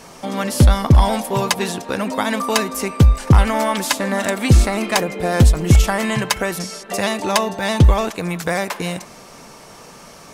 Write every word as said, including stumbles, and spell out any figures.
Money, something on for a visit, but I'm grinding for a ticket. I know I'm a sinner, every saint got a pass. I'm just trying in the present. Tank low, bankroll, get me back in.